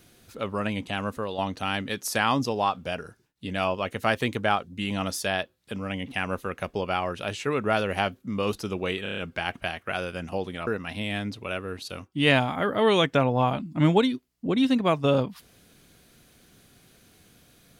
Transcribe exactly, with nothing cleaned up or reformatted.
of running a camera for a long time, it sounds a lot better. You know, like if I think about being on a set and running a camera for a couple of hours, I sure would rather have most of the weight in a backpack rather than holding it up in my hands, whatever. So yeah, I, I really like that a lot. I mean, what do you what do you think about the